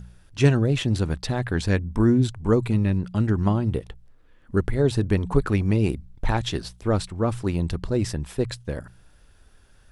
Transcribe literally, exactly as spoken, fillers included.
Generations of attackers had bruised, broken, and undermined it. Repairs had been quickly made, patches thrust roughly into place and fixed there.